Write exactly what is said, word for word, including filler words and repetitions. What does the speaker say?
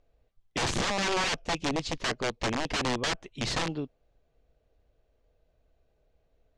Estremaduratik iritsitako teknikari bat izan dute.